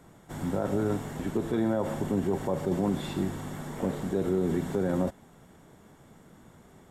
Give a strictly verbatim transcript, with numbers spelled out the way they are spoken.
Dar jucătorii mei au făcut un joc foarte bun și consider victoria noastră.